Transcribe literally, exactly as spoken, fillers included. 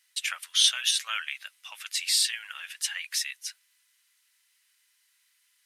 It travels so slowly that poverty soon overtakes it.